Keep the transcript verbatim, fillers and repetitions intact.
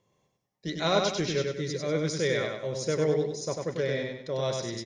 The Archbishop is overseer of several suffragan dioceses.